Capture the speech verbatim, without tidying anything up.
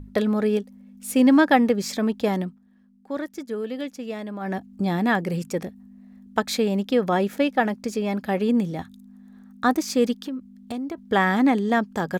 Hotel മുറിയിൽ cinema കണ്ട് വിശ്രമിക്കാനും കുറച്ച് ജോലികൾ ചെയ്യാനുമാണ് ഞാൻ ആഗ്രഹിച്ചത്, പക്ഷേ എനിക്ക് വൈഫൈ കണക്റ്റുചെയ്യാൻ കഴിയുന്നില്ല. അത് ശരിക്കും എൻറെ പ്ലാനെല്ലാം തകർത്തു.